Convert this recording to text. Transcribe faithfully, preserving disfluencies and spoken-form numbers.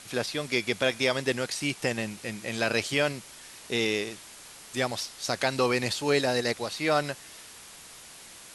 inflación que, que prácticamente no existen en, en, en la región, eh, digamos, sacando Venezuela de la ecuación.